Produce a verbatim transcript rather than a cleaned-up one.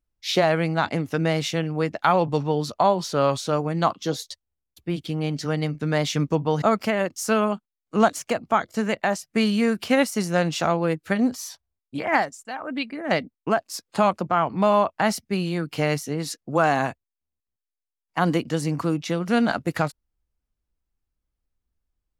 sharing that information with our bubbles also, so we're not just speaking into an information bubble. Okay, so let's get back to the S B U cases then, shall we, Prince? Yes, that would be good. Let's talk about more S B U cases where, and it does include children, because